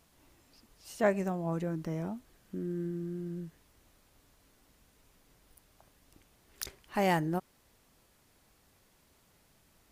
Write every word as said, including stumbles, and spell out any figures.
시작이 너무 어려운데요. 음, 하얀 너